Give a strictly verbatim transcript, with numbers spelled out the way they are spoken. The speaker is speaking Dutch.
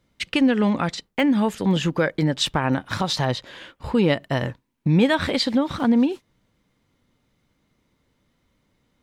kinderlongarts en hoofdonderzoeker in het Spaarne Gasthuis. Goedemiddag uh, is het nog, Annemie?